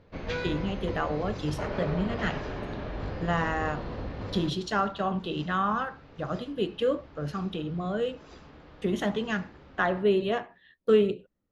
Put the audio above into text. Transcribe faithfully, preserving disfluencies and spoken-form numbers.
Chị ngay từ đầu á, chị xác định như thế này là chị sẽ cho con chị nó giỏi tiếng Việt trước, rồi xong chị mới chuyển sang tiếng Anh. Tại vì á, tùy